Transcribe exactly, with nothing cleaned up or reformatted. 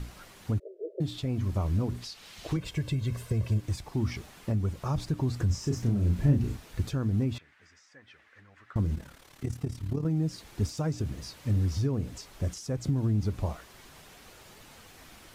When conditions change without notice, quick strategic thinking is crucial, and with obstacles consistently impending, determination is essential in overcoming them. It's this willingness, decisiveness, and resilience that sets Marines apart.